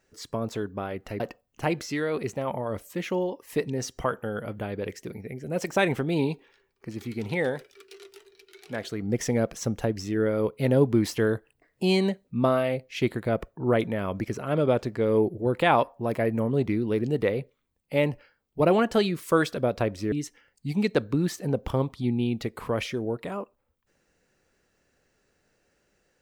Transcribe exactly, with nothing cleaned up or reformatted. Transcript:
sponsored by Type. Type Zero is now our official fitness partner of Diabetics Doing Things. And that's exciting for me because if you can hear, I'm actually mixing up some Type Zero N O booster in my shaker cup right now because I'm about to go work out like I normally do late in the day. And what I want to tell you first about Type Zero is you can get the boost and the pump you need to crush your workout